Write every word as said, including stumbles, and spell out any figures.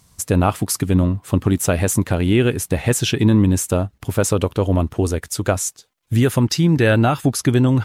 der Nachwuchsgewinnung von Polizei Hessen Karriere ist der hessische Innenminister Professor Doktor Roman Posek zu Gast. Wir vom Team der Nachwuchsgewinnung